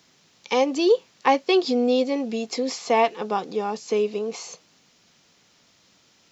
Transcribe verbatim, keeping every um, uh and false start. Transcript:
Andy, I think you needn't be too sad about your savings.